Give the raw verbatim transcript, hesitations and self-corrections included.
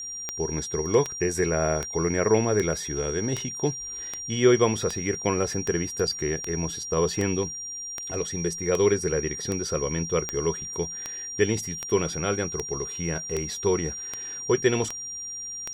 por nuestro blog desde la Colonia Roma de la Ciudad de México. Y hoy vamos a seguir con las entrevistas que hemos estado haciendo a los investigadores de la Dirección de Salvamento Arqueológico del Instituto Nacional de Antropología e Historia. Hoy tenemos